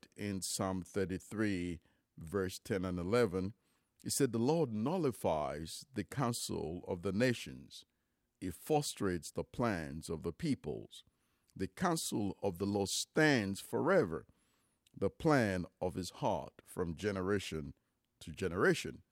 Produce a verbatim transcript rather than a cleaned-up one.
in Psalm thirty-three, verse ten and eleven. It said, the Lord nullifies the counsel of the nations. He frustrates the plans of the peoples. The counsel of the Lord stands forever, the plan of his heart from generation to generation.